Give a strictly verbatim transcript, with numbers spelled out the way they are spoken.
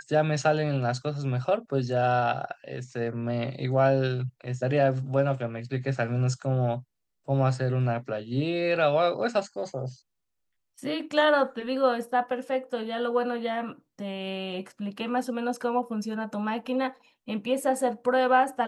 ya me salen las cosas mejor, pues ya este me igual estaría bueno que me expliques al menos cómo, cómo hacer una playera o, o esas cosas. Sí, claro, te digo, está perfecto. Ya lo bueno, ya te expliqué más o menos cómo funciona tu máquina. Empieza a hacer pruebas, tal